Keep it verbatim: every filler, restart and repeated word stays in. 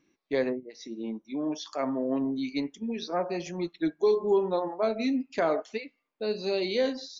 Yerra-as ilindi i Useqqamu unnig n tmuzɣa tajmilt deg wayyur n Remḍan, deg temkerḍit tazayezt.